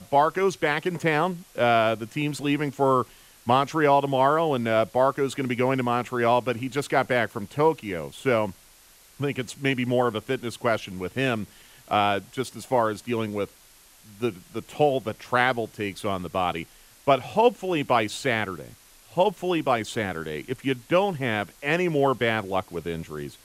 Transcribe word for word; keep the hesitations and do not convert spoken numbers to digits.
Barco's back in town. Uh, the team's leaving for Montreal tomorrow, and uh, Barco's going to be going to Montreal, but he just got back from Tokyo. So I think it's maybe more of a fitness question with him, uh, just as far as dealing with the the toll that travel takes on the body. But hopefully by Saturday, hopefully by Saturday, if you don't have any more bad luck with injuries,